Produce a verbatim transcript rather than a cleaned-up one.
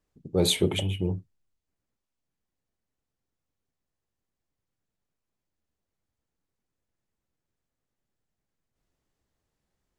Weiß ich wirklich nicht mehr.